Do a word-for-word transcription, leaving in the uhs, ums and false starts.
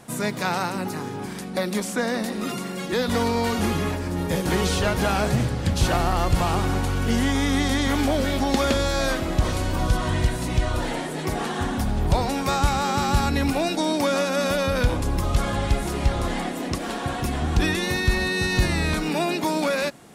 And you say, Eloi, El Shaddai, Shama, Mungu we. Omba ni Mungu we. Mungu we.